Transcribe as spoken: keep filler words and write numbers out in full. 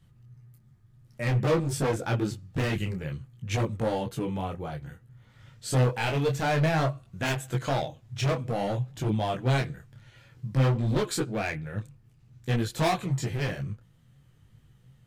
And Bowden says, I was begging them, jump ball to Ahmad Wagner. So out of the timeout, that's the call. Jump ball to Ahmad Wagner. Bowden looks at Wagner and is talking to him.